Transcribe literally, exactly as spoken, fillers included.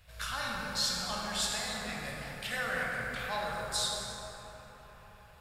kindness and understanding and caring and tolerance.